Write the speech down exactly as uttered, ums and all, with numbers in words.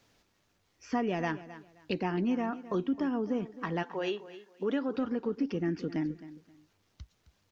Zaila da, eta gainera ohituta gaude halakoei gure gotorlekutik erantzuten.